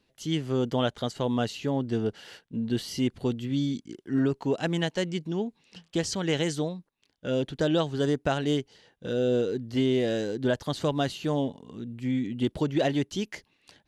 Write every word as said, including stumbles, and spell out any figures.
active dans la transformation de, de ces produits locaux. Aminata, dites-nous, quelles sont les raisons? Euh, tout à l'heure, vous avez parlé euh, des, euh, de la transformation du, des produits halieutiques.